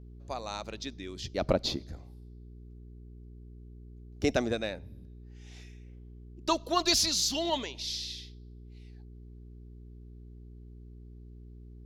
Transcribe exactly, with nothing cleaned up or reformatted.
a palavra de Deus e a praticam. Quem está me entendendo? Então, quando esses homens